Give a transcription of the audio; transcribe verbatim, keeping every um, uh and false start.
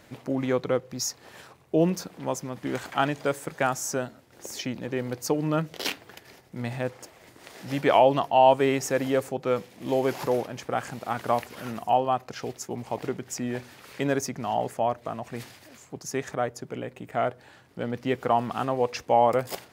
Pulli oder etwas. Und was man natürlich auch nicht vergessen darf, es scheint nicht immer die Sonne. Man hat wie bei allen A W-Serien von der Lowe Pro entsprechend auch gerade einen Allwetterschutz, den man drüber ziehen kann. In einer Signalfarbe, auch noch ein bisschen von der Sicherheitsüberlegung her. Wenn man diese Gramm auch noch sparen will,